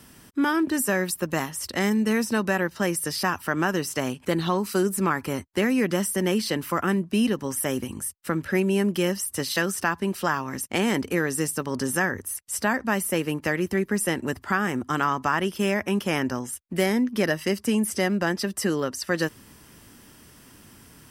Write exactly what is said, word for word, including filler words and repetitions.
Mom deserves the best, and there's no better place to shop for Mother's Day than Whole Foods Market. They're your destination for unbeatable savings, from premium gifts to show-stopping flowers and irresistible desserts. Start by saving thirty-three percent with Prime on all body care and candles. Then get a fifteen-stem bunch of tulips for just